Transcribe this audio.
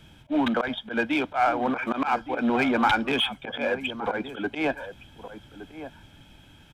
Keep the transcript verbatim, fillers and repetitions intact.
تكون رئيس بلديه، ونحن نعرف انه هي ما عندهاش الكفاءه باش تكون رئيس بلديه.